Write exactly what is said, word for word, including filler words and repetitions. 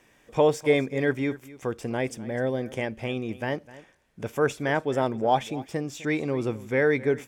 Post-game interview for tonight's Maryland campaign event. The first map was on Washington Street, and it was a very good